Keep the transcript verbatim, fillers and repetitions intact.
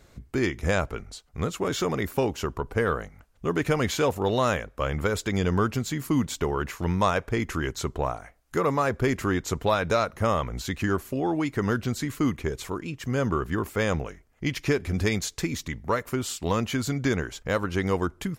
big happens, and that's why so many folks are preparing. They're becoming self-reliant by investing in emergency food storage from My Patriot Supply. Go to my patriot supply dot com and secure four-week emergency food kits for each member of your family. Each kit contains tasty breakfasts, lunches, and dinners, averaging over two